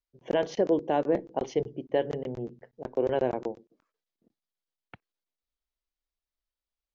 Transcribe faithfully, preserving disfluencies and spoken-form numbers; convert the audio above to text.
França voltava al sempitern enemic, la Corona d'Aragó.